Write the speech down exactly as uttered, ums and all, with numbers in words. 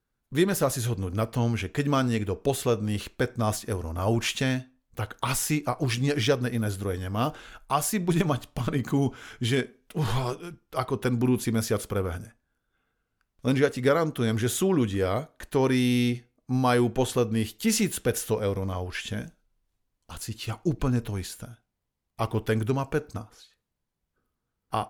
Vieme sa asi zhodnúť na tom, že keď má niekto posledných pätnásť eur na účte, tak asi, a už nie, žiadne iné zdroje nemá, asi bude mať paniku, že uh, ako ten budúci mesiac prebehne. Lenže ja ti garantujem, že sú ľudia, ktorí majú posledných tisícpäťsto eur na účte a cítia úplne to isté, ako ten, kto má pätnásť. A